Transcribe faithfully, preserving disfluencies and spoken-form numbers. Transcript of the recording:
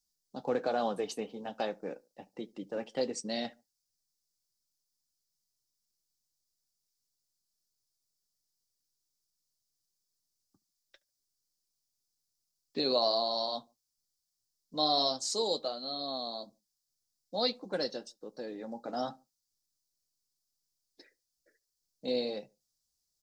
まあ、これからもぜひぜひ仲良くやっていっていただきたいですね。では、まあ、そうだな。もう一個くらいじゃあちょっとお便り読もうかな。えー、